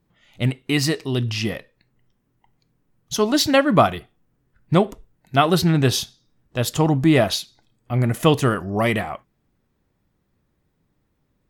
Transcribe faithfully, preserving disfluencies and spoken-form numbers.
And is it legit? So listen to everybody. Nope, not listening to this. That's total B S. I'm going to filter it right out.